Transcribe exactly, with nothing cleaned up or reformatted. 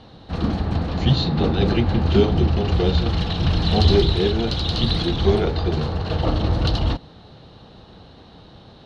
Fils d'un agriculteur de Pontoise, André Ève quitte l'école à treize ans.